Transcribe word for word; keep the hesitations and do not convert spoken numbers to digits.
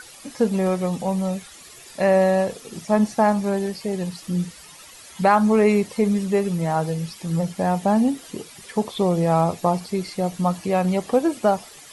Hatırlıyorum onu. Ee, sen sen böyle şey demiştin. Ben burayı temizlerim ya demiştim mesela. Ben dedim ki çok zor ya bahçe işi yapmak. Yani yaparız da